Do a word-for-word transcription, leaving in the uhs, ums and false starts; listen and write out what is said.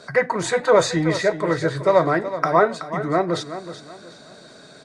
Aquest concepte va ser iniciat per l'exèrcit alemany abans i durant la Segona Guerra Mundial.